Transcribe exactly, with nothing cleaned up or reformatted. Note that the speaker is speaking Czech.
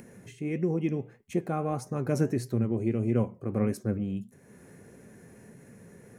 Ještě jednu hodinu čeká vás na Gazetisto nebo Hero Hero. Probrali jsme v ní